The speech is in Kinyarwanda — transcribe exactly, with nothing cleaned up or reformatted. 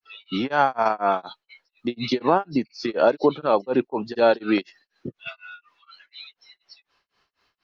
Yeah, ni njye banditse ariko ntabwo ariko byari biri.